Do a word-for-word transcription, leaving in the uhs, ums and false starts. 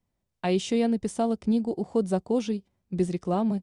А еще я написала книгу «Уход за кожей» без рекламы